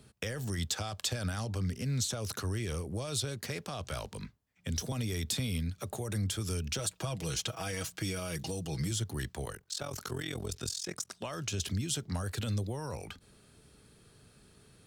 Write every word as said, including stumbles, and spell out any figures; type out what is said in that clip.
Every top ten album in South Korea was a K-pop album. In twenty eighteen, according to the just-published I F P I Global Music Report, South Korea was the sixth largest music market in the world.